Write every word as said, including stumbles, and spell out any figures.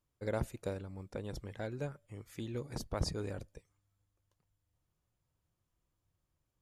Gráfica de la montaña Esmeralda en Filo Espacio de Arte.